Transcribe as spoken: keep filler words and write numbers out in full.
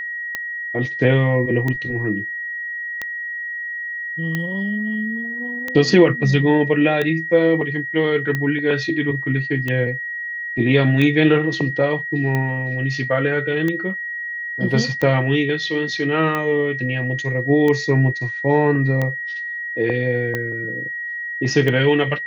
al Teo de los últimos años. Entonces igual pasé Mm. como por la arista, por ejemplo, en República de Chile, era un colegio que, que le iba muy bien los resultados como municipales académicos. Entonces Ujú. estaba muy bien subvencionado, tenía muchos recursos, muchos fondos, eh, y se creó una parte